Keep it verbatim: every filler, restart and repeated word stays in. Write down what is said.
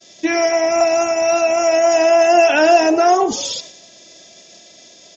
شاء نصر